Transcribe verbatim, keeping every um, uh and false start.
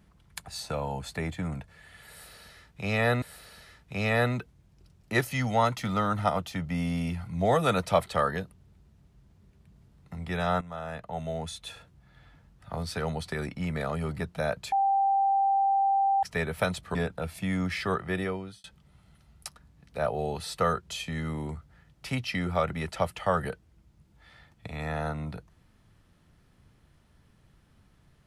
So stay tuned. And and if you want to learn how to be more than a tough target and get on my almost, I would say almost daily email, you'll get that to State Defense Pro. Get a few short videos that will start to teach you how to be a tough target. And